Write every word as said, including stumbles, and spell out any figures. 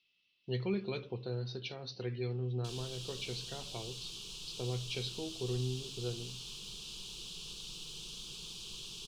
Několik let poté se část regionu známá jako Česká Pfalz stala českou korunní zemí.